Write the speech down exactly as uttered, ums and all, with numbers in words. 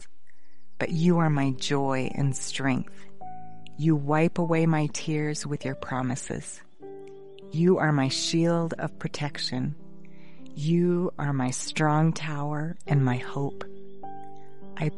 but you are my joy and strength. You wipe away my tears with your promises. You are my shield of protection. You are my strong tower and my hope. I